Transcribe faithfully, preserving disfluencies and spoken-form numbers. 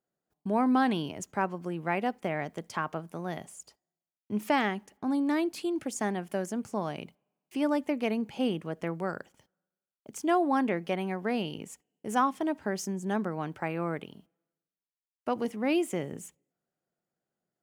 More money is probably right up there at the top of the list. In fact, only nineteen percent of those employed feel like they're getting paid what they're worth. It's no wonder getting a raise is often a person's number one priority. But with raises,